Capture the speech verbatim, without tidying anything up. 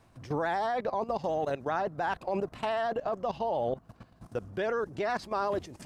drag on the hull and ride back on the pad of the hull, the better gas mileage and